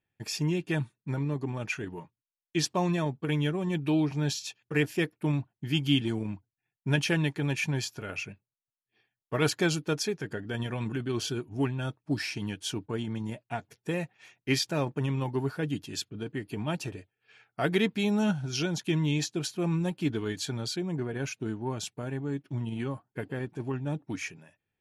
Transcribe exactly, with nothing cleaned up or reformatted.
к Сенеке, намного младше его. Исполнял при Нероне должность префектум вигилиум, начальника ночной стражи. По рассказу Тацита, когда Нерон влюбился в вольноотпущенницу по имени Акте и стал понемногу выходить из-под опеки матери, Агриппина с женским неистовством накидывается на сына, говоря, что его оспаривает у нее какая-то вольноотпущенная.